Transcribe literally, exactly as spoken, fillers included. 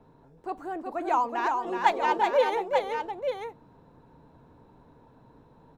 เพื่อเพื่อนกูก็ยอมนะแต่งงานทั้งทีแต่งงานทั้งที